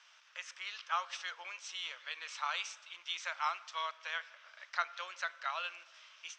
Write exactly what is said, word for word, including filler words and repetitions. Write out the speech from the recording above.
Es gilt auch für uns hier, wenn es heißt in dieser Antwort, der Kanton Sankt Gallen ist